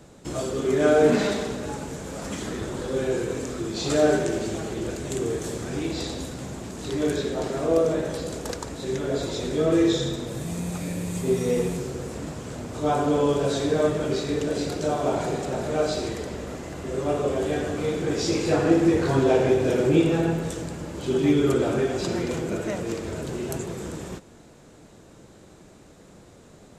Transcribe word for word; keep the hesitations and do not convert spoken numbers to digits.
Autoridades, el Poder Judicial y Legislativo de este país, señores embajadores, señoras y señores, eh, cuando la señora presidenta citaba esta frase de Eduardo Galeano, que es precisamente con la que termina su libro La Red Civil.